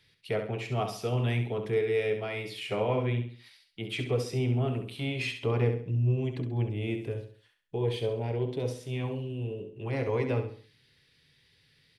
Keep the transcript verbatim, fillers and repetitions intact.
que é a continuação, né? Enquanto ele é mais jovem. E tipo assim, mano, que história muito bonita. Poxa, o Naruto assim é um, um herói da